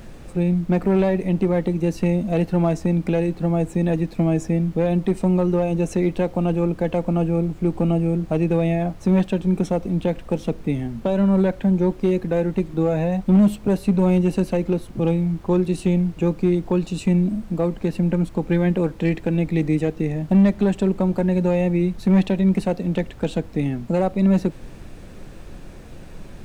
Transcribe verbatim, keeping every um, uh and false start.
Macrolide antibiotic जैसे erythromycin, clarithromycin, azithromycin, व antifungal दवाएं जैसे इट्राकोनाजोल, कैटाकोनाजोल, फ्लूकोनाजोल आदि दवाएं सिमेस्टेटिन के साथ इंटरेक्ट कर सकती हैं। स्पाइरोनोलेक्टिन जो कि एक डाययूरेटिक दवा है। इम्यूनोसप्रेसिव दवाएं जैसे साइक्लोस्पोरिन, कोलचिसिन जो कि कोलचिसिन गाउट के सिम्टम्स को प्रिवेंट और ट्रीट करने के लिए दी जाती है। अन्य कोलेस्ट्रॉल कम करने की दवाएं भी सिमेस्टेटिन के साथ इंटरेक्ट कर सकती हैं। अगर आप इनमें से